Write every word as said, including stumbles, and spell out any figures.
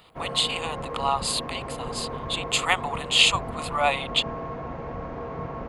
When she heard the glass speak thus, she trembled and shook with rage.